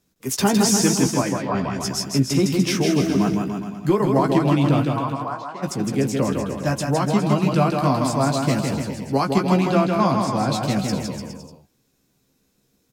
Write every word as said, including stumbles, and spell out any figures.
It's time to simplify your finances and take control of your money. Go to rocket money dot com cancel to get started. That's rocket money dot com slash cancel. rocket money dot com slash cancel.